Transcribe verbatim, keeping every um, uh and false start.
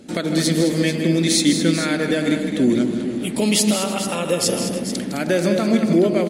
para o desenvolvimento do município na área de agricultura. E como está a adesão? A adesão está muito boa.